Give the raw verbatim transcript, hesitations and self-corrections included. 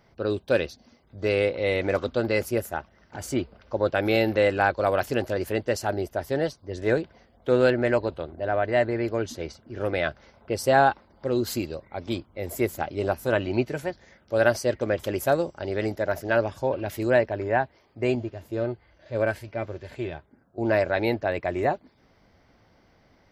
productores de eh, melocotón de Cieza, así como también de la colaboración entre las diferentes administraciones, desde hoy todo el melocotón de la variedad de Baby Gold seis y Romea que se ha producido aquí en Cieza y en las zonas limítrofes podrán ser comercializados a nivel internacional bajo la figura de calidad de indicación geográfica protegida, una herramienta de calidad